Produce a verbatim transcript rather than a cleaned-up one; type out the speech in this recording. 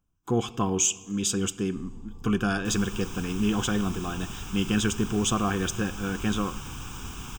kohtaus, missä justiin tuli tämä esimerkki, että niin, niin onko se englantilainen, niin Kenzo justiin puhuu Sarahille, ja sitten Kenzo